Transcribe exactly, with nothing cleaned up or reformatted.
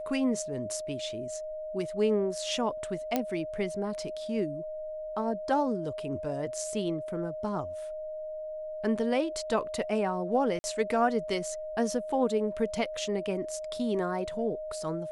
Queensland species, with wings shot with every prismatic hue, are dull-looking birds seen from above. And the late Doctor A R Wallace regarded this as affording protection against keen-eyed hawks on the